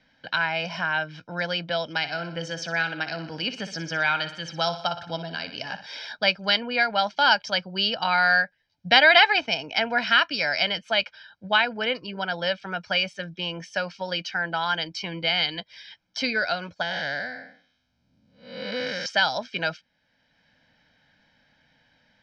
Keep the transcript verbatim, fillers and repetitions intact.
I have really built my own business around and my own belief systems around is this well fucked woman idea. Like when we are well fucked, like we are better at everything and we're happier. And it's like, why wouldn't you want to live from a place of being so fully turned on and tuned in to your own pleasure self, you know,